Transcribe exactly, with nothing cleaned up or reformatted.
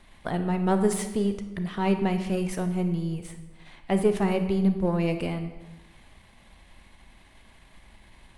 at my mother's feet and hide my face on her knees, as if I had been a boy again.